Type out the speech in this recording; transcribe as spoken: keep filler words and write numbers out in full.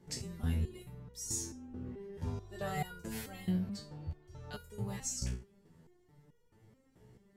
in my lips that I am the friend of the West.